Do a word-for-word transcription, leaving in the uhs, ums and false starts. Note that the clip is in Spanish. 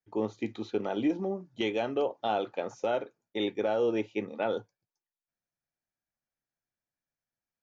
constitucionalismo, llegando a alcanzar el grado de general.